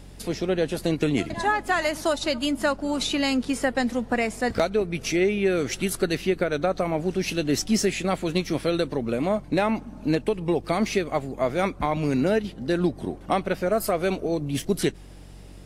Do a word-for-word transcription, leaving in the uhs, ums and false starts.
desfășurării acestei întâlniri. De ce ați ales o ședință cu ușile închise pentru presă? Ca de obicei, știți că de fiecare dată am avut ușile deschise și n-a fost niciun fel de problemă. Ne-am, ne tot blocam și aveam amânări de lucru. Am preferat să avem o discuție